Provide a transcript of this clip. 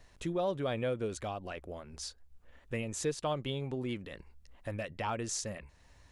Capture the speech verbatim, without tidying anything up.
Too well do I know those godlike ones. They insist on being believed in, and that doubt is sin.